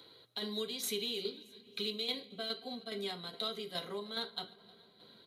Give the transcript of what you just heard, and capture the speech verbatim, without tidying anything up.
En morir Ciril, Climent va acompanyar Metodi de Roma a